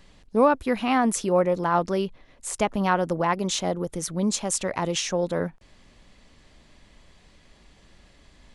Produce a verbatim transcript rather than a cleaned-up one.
"Throw up your hands," he ordered loudly, stepping out of the wagon shed with his Winchester at his shoulder.